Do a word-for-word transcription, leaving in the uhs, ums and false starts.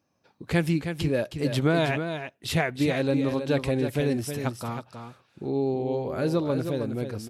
وكان في كذا إجماع, إجماع شعبي على أن الرجال كان فعلا يستحقها، وعز الله أن فعلا ما قصر.